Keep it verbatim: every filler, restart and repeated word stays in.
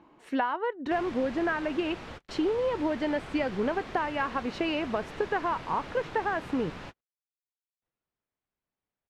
Flower drum भोजनालये चीनीयभोजनस्य गुणवत्तायाः विषये वस्तुतः आकृष्टः अस्मि।